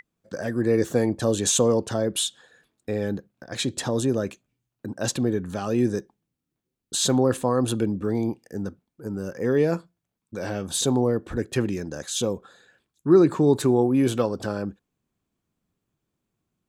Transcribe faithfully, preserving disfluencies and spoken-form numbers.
The AgriData thing tells you soil types and actually tells you like an estimated value that similar farms have been bringing in the in the area that have similar productivity index. So really cool tool. We use it all the time.